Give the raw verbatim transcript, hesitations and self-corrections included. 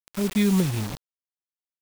How do you mean?